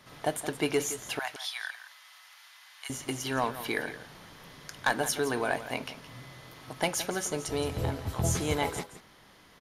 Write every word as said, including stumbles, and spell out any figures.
That's the biggest threat here, is, is your own fear. I, that's really what I think. Well, thanks for listening to me, and I'll see you next.